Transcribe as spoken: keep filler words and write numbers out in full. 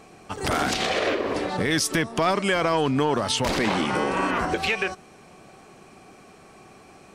Este par le hará honor a su apellido. Defiende.